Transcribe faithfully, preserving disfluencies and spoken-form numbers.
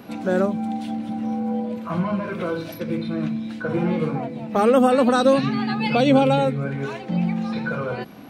ले लो अम्मा मेरे प्रोजेक्ट के बीच में कभी नहीं बोलूंगी। फाड़ लो फाड़ लो फड़ा दो भाई फाड़ा।